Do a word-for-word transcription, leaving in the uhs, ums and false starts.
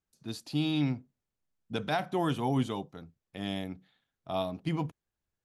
this team, the back door is always open, and um, people